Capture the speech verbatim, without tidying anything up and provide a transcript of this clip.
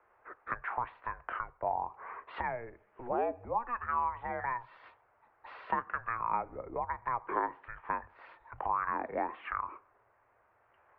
Tristan Cooper. So, Rob, why did Arizona's secondary, what did their pass defense play out last year?